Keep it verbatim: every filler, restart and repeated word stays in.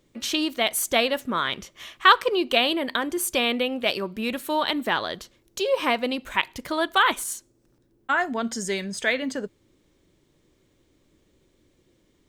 achieve that state of mind? How can you gain an understanding that you're beautiful and valid? Do you have any practical advice? I want to zoom straight into the